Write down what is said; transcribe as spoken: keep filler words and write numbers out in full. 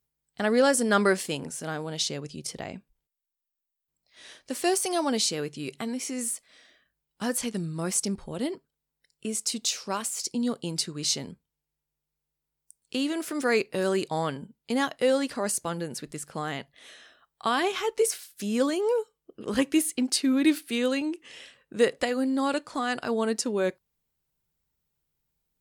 And I realized a number of things that I want to share with you today. The first thing I want to share with you, and this is, I would say, the most important, is to trust in your intuition. Even from very early on, in our early correspondence with this client, I had this feeling, like this intuitive feeling, that they were not a client I wanted to work with.